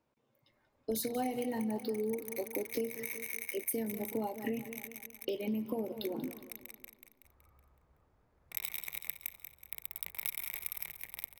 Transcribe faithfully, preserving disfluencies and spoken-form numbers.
Osuga ere landatu du Okothek etxe ondoko akre hereneko ortuan.